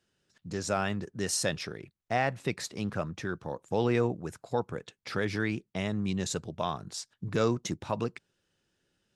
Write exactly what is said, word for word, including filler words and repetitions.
designed this century. Add fixed income to your portfolio with corporate, treasury, and municipal bonds. Go to public